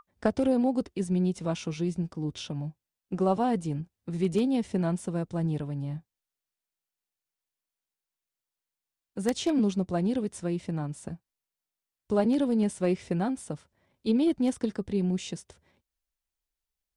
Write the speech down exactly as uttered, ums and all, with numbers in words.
которые могут изменить вашу жизнь к лучшему. Глава один. Введение в финансовое планирование. Зачем нужно планировать свои финансы? Планирование своих финансов имеет несколько преимуществ